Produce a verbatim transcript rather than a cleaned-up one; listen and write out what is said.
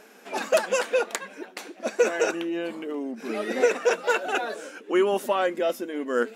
Find me an Uber. We will find Gus an Uber.